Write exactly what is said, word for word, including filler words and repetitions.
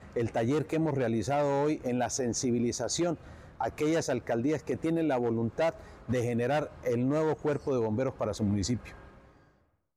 el taller que hemos realizado hoy en la sensibilización a aquellas alcaldías que tienen la voluntad de generar el nuevo cuerpo de bomberos para su municipio.